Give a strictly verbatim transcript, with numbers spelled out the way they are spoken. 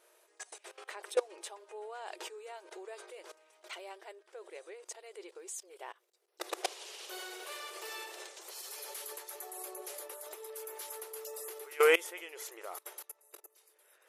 각종 정보와 교양, 오락 등 다양한 프로그램을 전해드리고 있습니다. 브이오에이 세계뉴스입니다.